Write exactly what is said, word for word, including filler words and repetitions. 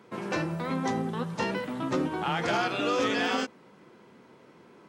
I got low down.